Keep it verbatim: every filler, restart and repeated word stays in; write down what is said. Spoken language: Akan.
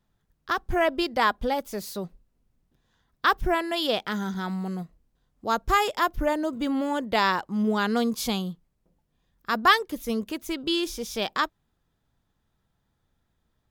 Aprɛ bi da plɛte so. Aprɛ no yɛ ahahammono. Wɔapae aprɛ no bi mu da mmuano nkyɛn. Aba nketenkete bi hyehyɛ ap